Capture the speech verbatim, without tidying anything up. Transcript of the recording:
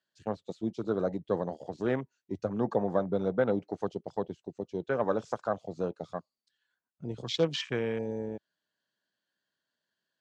צריכים לעשות את הסוויץ' הזה ולהגיד, טוב, אנחנו חוזרים, התאמנו כמובן בין לבין, היו תקופות שפחות, יש תקופות שיותר, אבל איך שחקן חוזר ככה? אני חושב ש...